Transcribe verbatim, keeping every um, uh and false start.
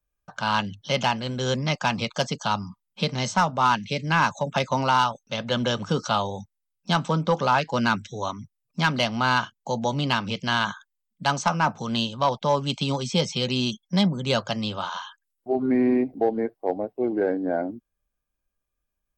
การและด้านอื่นๆในการเฮ็ดกสิกรรมเฮ็ดให้ชาวบ้านเฮ็ดนาของไผของลาวแบบเดิมๆคือเก่ายามฝนตกหลายก็น้ำท่วมยามแล้งมาก็บ่มีน้ำเฮ็ดนาดังชาวนาผู้นี้เว้าต่อวิทยุเอเชียเสรีในมื้อเดียวกันนี้ว่าบ่มีบ่มีเข้ามาช่วยเหลือหยัง